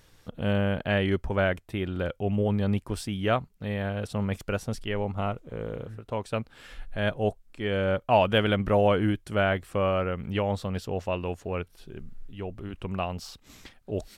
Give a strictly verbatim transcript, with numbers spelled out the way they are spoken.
eh, är ju på väg till Omonia Nicosia eh, som Expressen skrev om här eh, för ett tag sedan. Eh, och eh, ja, det är väl en bra utväg för Jansson i så fall då, får ett jobb utomlands. Och